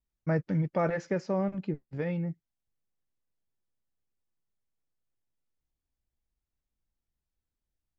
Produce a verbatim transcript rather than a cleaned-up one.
Mas me parece que é só ano que vem, né?